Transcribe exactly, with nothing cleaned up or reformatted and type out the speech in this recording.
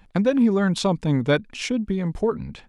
And then he learned something that should be important.